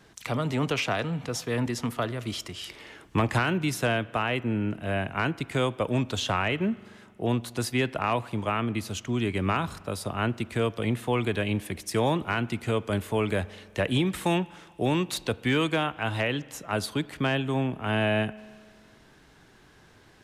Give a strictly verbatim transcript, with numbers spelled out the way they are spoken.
Kann man die unterscheiden? Das wäre in diesem Fall ja wichtig. Man kann diese beiden äh, Antikörper unterscheiden und das wird auch im Rahmen dieser Studie gemacht, also Antikörper infolge der Infektion, Antikörper infolge der Impfung und der Bürger erhält als Rückmeldung äh,